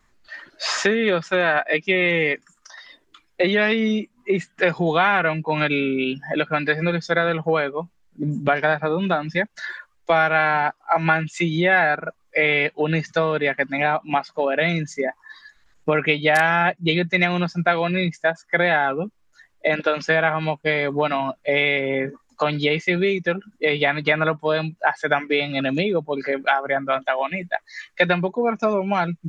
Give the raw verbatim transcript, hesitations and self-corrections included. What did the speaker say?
Sí, o sea, es que ellos ahí este, jugaron con el, lo que van diciendo la historia del juego, valga la redundancia, para amancillar eh, una historia que tenga más coherencia, porque ya, ya ellos tenían unos antagonistas creados, entonces era como que, bueno, eh, con Jace y Victor eh, ya, ya no lo pueden hacer tan bien enemigos porque habrían dos antagonistas, que tampoco hubiera estado mal,